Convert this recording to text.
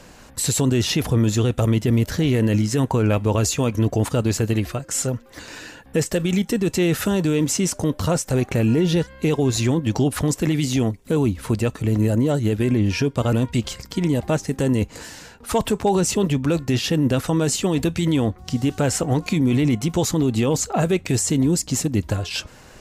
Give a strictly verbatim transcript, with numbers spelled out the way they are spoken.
Ce sont des chiffres mesurés par Médiamétrie et analysés en collaboration avec nos confrères de Satellifax. La stabilité de T F un et de M six contraste avec la légère érosion du groupe France Télévisions. Eh oui, il faut dire que l'année dernière, il y avait les Jeux paralympiques, qu'il n'y a pas cette année. Forte progression du bloc des chaînes d'information et d'opinion, qui dépasse en cumulé les dix pour cent d'audience avec CNews qui se détache.